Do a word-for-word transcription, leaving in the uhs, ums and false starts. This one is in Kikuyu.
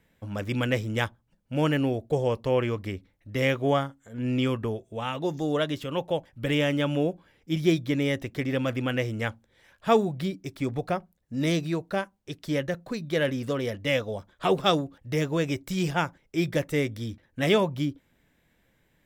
mathimane hinya mone nũ kũhota ũrĩa ũngĩ. Ndegwa nĩ ũndũ wa gũthũra gĩconoko mbere ya nyamũ iria ingĩ nĩ yetĩkĩrire mathimane hinya. Hau ngi ĩkĩũmbũka na ĩgĩũka ĩkĩenda kũingĩra ritho rĩa ndegwa. Hau hau ndegwa ĩgĩtiha ĩingate ngi, nayo ngi